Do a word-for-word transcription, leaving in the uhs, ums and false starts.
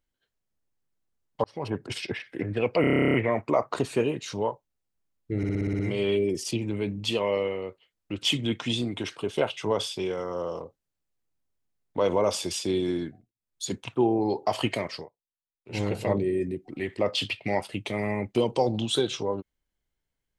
Franchement, j'ai je je je dirais pas que j'ai un plat préféré, tu vois? Mmh. Mais si je devais te dire, heu, le type de cuisine que je préfère, tu vois? C'est, heu, ouais, voilà, c'est c'est c'est plutôt africain, tu vois? Je Mmh préfère mh. les les les plats typiquement africains, peu importe d'où c'est, tu vois?